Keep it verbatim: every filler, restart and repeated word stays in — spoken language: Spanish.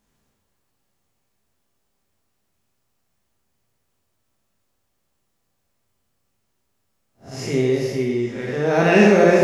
Sí, sí, te agradezco, agradezco.